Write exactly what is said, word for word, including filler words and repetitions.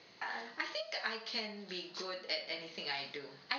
I think I can be good at anything I do.